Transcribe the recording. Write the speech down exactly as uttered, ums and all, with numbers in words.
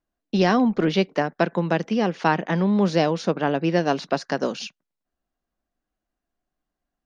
Hi ha un projecte per convertir el far en un museu sobre la vida dels pescadors.